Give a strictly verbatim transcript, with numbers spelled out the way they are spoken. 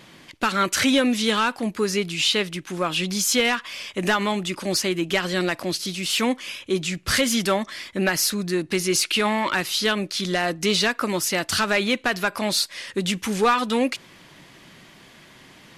Par un triumvirat composé du chef du pouvoir judiciaire, d'un membre du Conseil des gardiens de la Constitution et du président, Massoud Pezeshkian affirme qu'il a déjà commencé à travailler. Pas de vacances du pouvoir donc.